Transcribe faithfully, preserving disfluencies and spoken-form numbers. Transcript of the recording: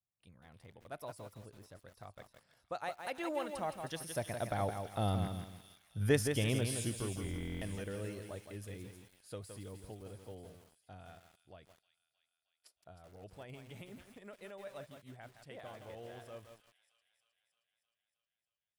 roundtable, but that's also a completely separate topic. But I, I do want to talk for just a second about um, this game is super weird and literally like is a socio-political uh, like uh, role-playing game in a, in a way. Like you, you have to take on roles of